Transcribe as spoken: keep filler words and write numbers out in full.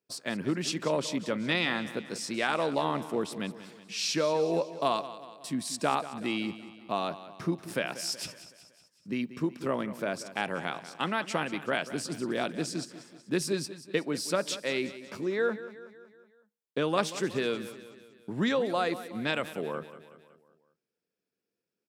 And who does she call? She demands that the Seattle law enforcement show up to stop the uh, poop fest, the poop throwing fest at her house. I'm not trying to be crass. This is the reality. This is, this is, it was such a clear, illustrative, real life metaphor